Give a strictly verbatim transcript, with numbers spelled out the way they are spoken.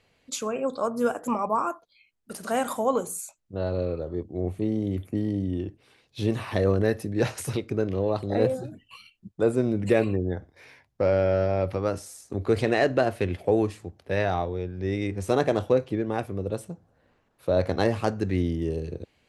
شويه وتقضي وقت مع بعض بتتغير خالص. لا لا لا، بيبقوا في في جين حيواناتي بيحصل كده، ان هو احنا لازم ايوه. لازم نتجنن يعني. ف... فبس ممكن خناقات بقى في الحوش وبتاع واللي، بس انا كان اخويا الكبير معايا في المدرسة، فكان اي حد بي